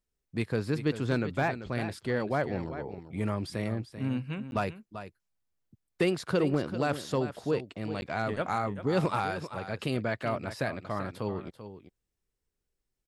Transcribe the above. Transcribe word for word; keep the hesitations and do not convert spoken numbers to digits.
because this because bitch was in the back in the playing the scared white woman role. You know what I'm saying? Mm-hmm. Like, like things could have went left so left quick, so and like I, yep, I, yep, realized, I realized, like I came back out and I sat in the car and I told you,